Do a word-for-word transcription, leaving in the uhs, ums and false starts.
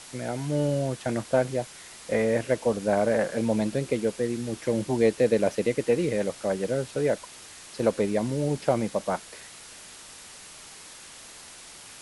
Me da mucha nostalgia es recordar eh, el momento en que yo pedí mucho un juguete de la serie que te dije, de los Caballeros del Zodiaco. Se lo pedía mucho a mi papá.